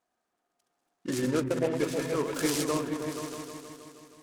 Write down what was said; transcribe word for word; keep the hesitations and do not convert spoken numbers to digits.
Il est notamment présenté au président du